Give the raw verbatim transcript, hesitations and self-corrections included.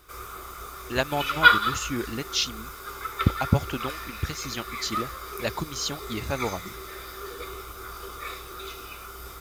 L'amendement de Monsieur Letchimy apporte donc une précision utile. La commission y est favorable.